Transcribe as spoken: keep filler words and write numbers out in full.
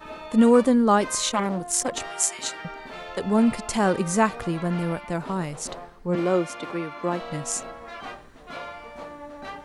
The northern lights shone with such precision that one could tell exactly when they were at their highest or lowest degree of brightness.